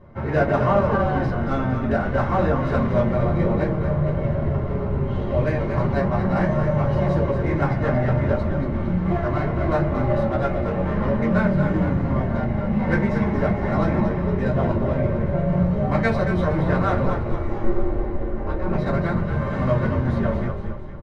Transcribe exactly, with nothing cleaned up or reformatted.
Tidak ada hal uh, tidak ada hal yang bisa dilakukan lagi oleh oleh partai-partai faksi seperti Nasdem yang tidak setuju. Karena itulah kesepakatan kalau kita melakukan revisi tidak lagi tidak ada waktu lagi. Maka satu-satunya cara adalah masyarakat melakukan negosiasi.